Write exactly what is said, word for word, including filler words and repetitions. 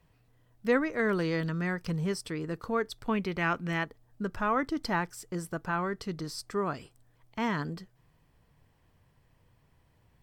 Very early in American history, the courts pointed out that the power to tax is the power to destroy, and